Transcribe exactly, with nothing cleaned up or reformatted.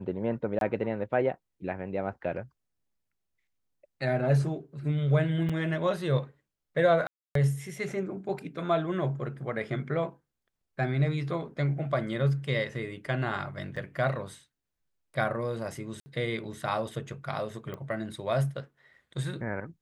mantenimiento, miraba qué tenían de falla y las vendía más caras. La verdad es un, es un buen, muy buen negocio, pero a, a veces sí se siente un poquito mal uno, porque por ejemplo, también he visto, tengo compañeros que se dedican a vender carros, carros así us- eh, usados o chocados o que lo compran en subastas. Entonces, Claro.